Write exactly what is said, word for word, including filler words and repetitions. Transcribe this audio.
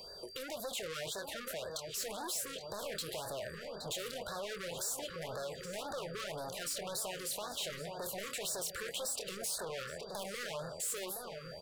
Individualize your comfort so you sleep better together. J D Power ranks Sleep Number number one in customer satisfaction with mattresses purchased in store. And now, save